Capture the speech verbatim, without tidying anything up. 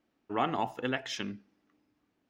runoff election.